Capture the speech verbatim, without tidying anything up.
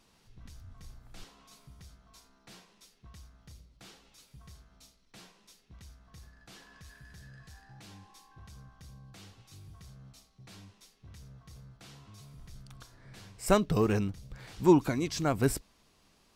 Santoryn, wulkaniczna wyspa